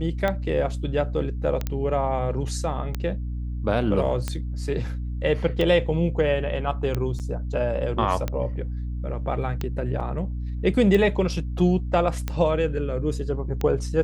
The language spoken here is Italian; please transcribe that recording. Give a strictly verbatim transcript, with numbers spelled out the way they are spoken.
amica che ha studiato letteratura russa anche, Bello. però sì, sì, è perché lei comunque è nata in Russia, cioè è russa ah. proprio, però parla anche italiano, e quindi lei conosce tutta la storia della Russia, cioè proprio qualsiasi